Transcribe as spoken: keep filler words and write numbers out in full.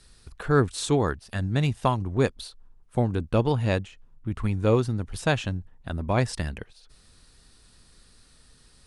Curved swords and many thonged whips formed a double hedge between those in the procession and the bystanders.